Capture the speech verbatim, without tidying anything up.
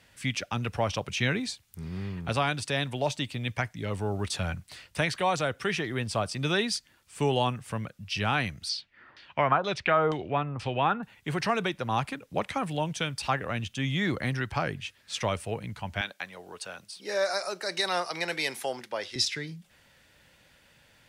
future underpriced opportunities. Mm. As I understand, velocity can impact the overall return. Thanks, guys. I appreciate your insights into these. Full on from James. All right, mate, let's go one for one. If we're trying to beat the market, what kind of long-term target range do you, Andrew Page, strive for in compound annual returns? Yeah, again, I'm going to be informed by history.